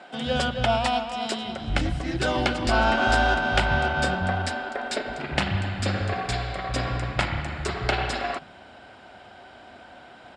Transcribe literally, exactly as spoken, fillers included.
Your party, if you don't mind.